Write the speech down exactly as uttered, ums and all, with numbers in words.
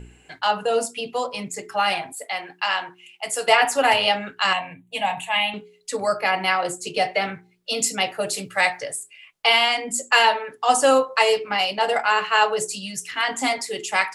of those people into clients. And um, and so that's what I am, um, you know, I'm trying to work on now, is to get them into my coaching practice. And um, also, I my another aha was to use content to attract